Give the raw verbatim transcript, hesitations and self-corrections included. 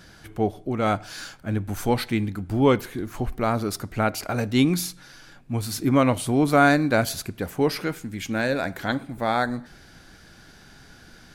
oder eine bevorstehende Geburt, Fruchtblase ist geplatzt. Allerdings muss es immer noch so sein, dass es gibt ja Vorschriften, wie schnell ein Krankenwagen